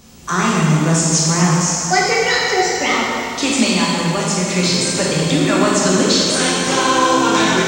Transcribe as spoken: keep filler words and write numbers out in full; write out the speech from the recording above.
I am Brussels sprouts. What's a Brussels sprout? Kids may not know what's nutritious, but they do know what's delicious.